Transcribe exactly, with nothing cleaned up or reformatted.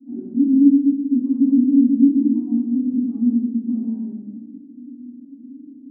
Aí duas músicas que chegam a ser três mil, quatro mil e quarenta e cinco reais.